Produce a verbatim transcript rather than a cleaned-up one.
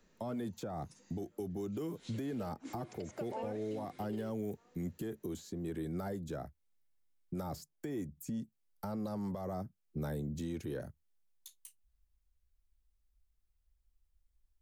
Onitsha bụ obodo dị n'akụkụ ọwụwa anyanwụ nke osimiri Niger na steeti Anambra, Nigeria.